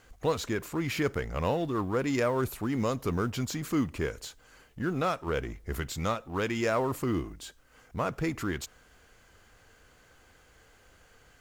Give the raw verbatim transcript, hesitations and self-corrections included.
Plus, get free shipping on all their Ready Hour three-month emergency food kits. You're not ready if it's not Ready Hour Foods. My Patriots.